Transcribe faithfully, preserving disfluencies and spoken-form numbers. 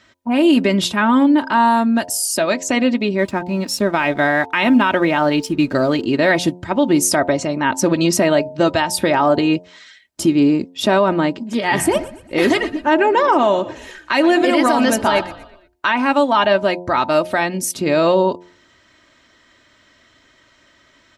Hey, Bingetown. Um, so excited to be here talking Survivor. I am not a reality T V girly either. I should probably start by saying that. So when you say like the best reality T V show, I'm like, yeah. Is it? Is it? I don't know. I live in it a world with like, I have a lot of like Bravo friends too.